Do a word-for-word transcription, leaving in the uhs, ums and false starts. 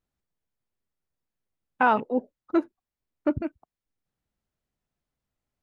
Ah, oh.